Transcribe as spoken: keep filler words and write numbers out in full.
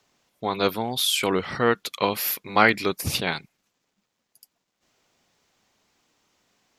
En avance sur le Heart of Midlothian.